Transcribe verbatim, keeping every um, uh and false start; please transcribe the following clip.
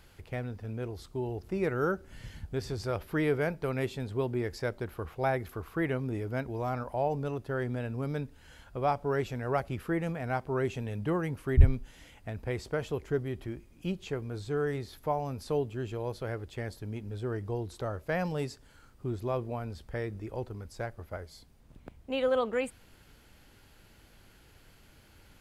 The Camdenton Middle School Theater. This is a free event. Donations will be accepted for Flags for Freedom. The event will honor all military men and women of Operation Iraqi Freedom and Operation Enduring Freedom and pay special tribute to each of Missouri's fallen soldiers. You'll also have a chance to meet Missouri Gold Star families whose loved ones paid the ultimate sacrifice. Need a little grease?